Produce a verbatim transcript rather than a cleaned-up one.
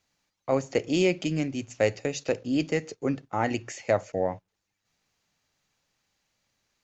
Aus der Ehe gingen die zwei Töchter Edith und Alix hervor.